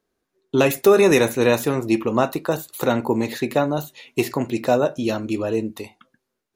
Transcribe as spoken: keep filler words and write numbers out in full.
La historia de las relaciones diplomáticas franco-mexicanas es complicada y ambivalente.